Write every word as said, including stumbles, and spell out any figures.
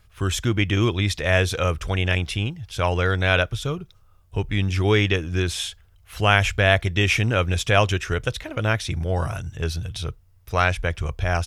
for Scooby-Doo, at least as of twenty nineteen. It's all there in that episode. Hope you enjoyed this flashback edition of Nostalgia Trip. That's kind of an oxymoron, isn't it? It's a flashback to a past